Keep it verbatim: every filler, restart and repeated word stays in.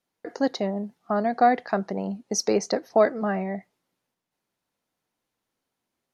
Fourth Platoon, Honor Guard Company, is based at Fort Myer.